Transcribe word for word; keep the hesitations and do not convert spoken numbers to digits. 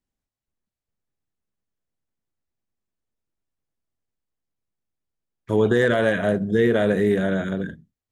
هو داير على داير على ايه، على على